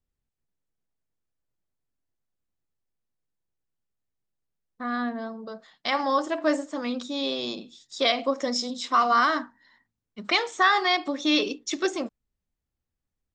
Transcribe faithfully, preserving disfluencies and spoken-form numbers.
Caramba. É uma outra coisa também que, que é importante a gente falar, é pensar, né? Porque, tipo assim,